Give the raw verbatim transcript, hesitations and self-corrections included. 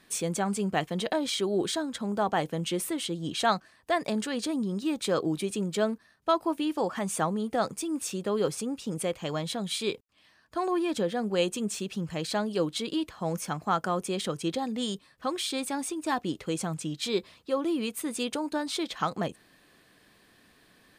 前将近百分之二十五，上冲到百分之四十以上。但 Android 阵营业者无惧竞争，包括 Vivo 和小米等，近期都有新品在台湾上市。通路业者认为，近期品牌商有志一同强化高阶手机战力，同时将性价比推向极致，有利于刺激终端市场买。